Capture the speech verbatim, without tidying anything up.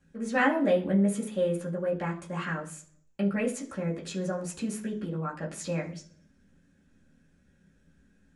It was rather late when Missus Hayes led the way back to the house, and Grace declared that she was almost too sleepy to walk upstairs.